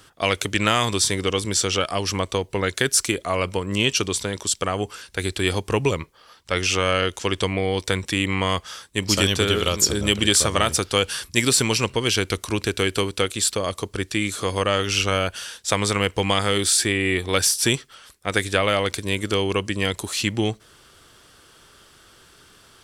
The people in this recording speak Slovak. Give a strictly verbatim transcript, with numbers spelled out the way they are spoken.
Ale keby náhodou si niekto rozmyslel, že a už má to plné kecky, alebo niečo dostane nejakú správu, tak je to jeho problém. Takže kvôli tomu ten tým nebude, sa nebude, vrácať, te, nebude sa vrácať. To je, niekto si možno povie, že je to kruté, to je to takisto ako pri tých horách, že samozrejme pomáhajú si lesci a tak ďalej, ale keď niekto urobí nejakú chybu,